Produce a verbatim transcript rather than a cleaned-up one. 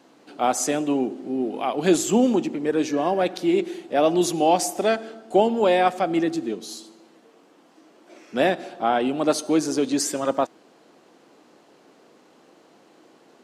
Ah, sendo o, a, o resumo de primeira João é que ela nos mostra como é a família de Deus. Né? Ah, e uma das coisas eu disse semana passada,